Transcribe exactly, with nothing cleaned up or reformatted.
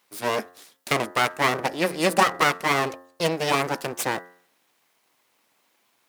the kind of background, but you've, you've got background in the Anglican Church.